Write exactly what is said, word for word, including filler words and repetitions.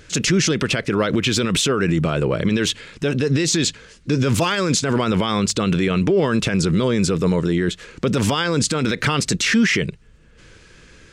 constitutionally protected right, which is an absurdity, by the way. I mean, there's the, the, this is the, the violence, never mind the violence done to the unborn, tens of millions of them over the years, but the violence done to the Constitution